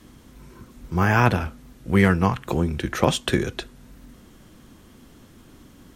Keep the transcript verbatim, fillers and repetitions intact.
My Ada, we are not going to trust to it.